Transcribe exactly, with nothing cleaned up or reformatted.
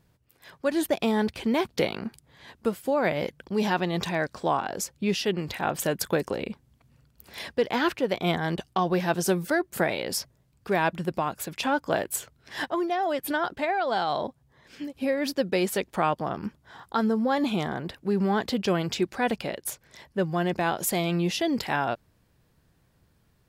What is the and connecting? Before it, we have an entire clause. You shouldn't have, said Squiggly. But after the and, all we have is a verb phrase. Grabbed the box of chocolates. Oh no, it's not parallel. Here's the basic problem. On the one hand, we want to join two predicates, the one about saying you shouldn't have,